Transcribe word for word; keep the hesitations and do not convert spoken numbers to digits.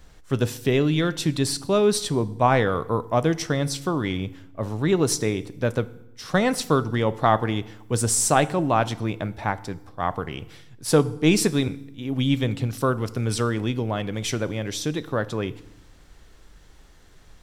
for the failure to disclose to a buyer or other transferee of real estate that the transferred real property was a psychologically impacted property. So basically, we even conferred with the Missouri legal line to make sure that we understood it correctly.